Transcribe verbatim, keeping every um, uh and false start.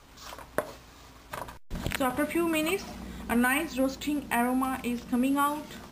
So after a few minutes, a nice roasting aroma is coming out.